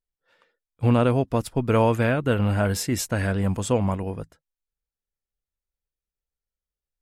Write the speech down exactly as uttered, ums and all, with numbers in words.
Hon hade hoppats på bra väder den här sista helgen på sommarlovet.